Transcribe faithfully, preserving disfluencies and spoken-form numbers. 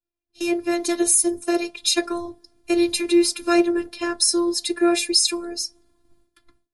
He invented a synthetic chicle and introduced vitamin capsules to grocery stores.